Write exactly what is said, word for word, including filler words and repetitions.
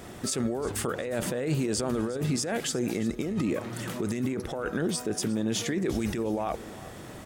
Some work for A F A. He is on the road. He's actually in India with India Partners. That's a ministry that we do a lot